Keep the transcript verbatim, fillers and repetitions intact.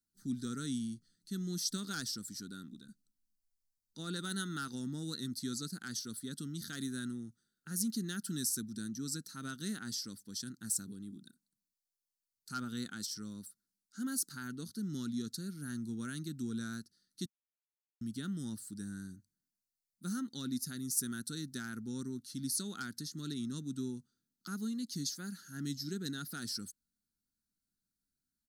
پولدارایی که مشتاق اشرافی شدن بودن. غالباً هم مقاما و امتیازات اشرافیت رو می‌خریدن و از اینکه نتونسته بودن جزء طبقه اشراف باشن عصبانی بودن. طبقه اشراف هم از پرداخت مالیات‌های رنگ و بارنگ دولت که میگن معاف بودن و هم عالی ترین سمت‌های دربار و کلیسا و ارتش مال اینا بود و قوانین کشور همه جوره به نفع اشراف.